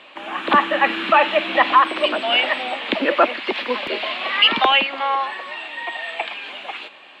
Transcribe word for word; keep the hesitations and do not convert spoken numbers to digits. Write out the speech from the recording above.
Nagpalit na ako. Pitoy mo. Napaputik-putik. Pitoy mo.